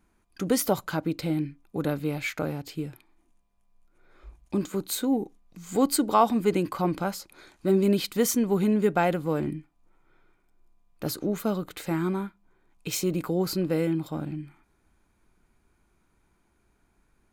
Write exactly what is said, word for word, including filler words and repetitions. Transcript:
Du bist doch Kapitän, oder wer steuert hier? Und wozu? Wozu brauchen wir den Kompass, wenn wir nicht wissen, wohin wir beide wollen? Das Ufer rückt ferner, ich sehe die großen Wellen rollen.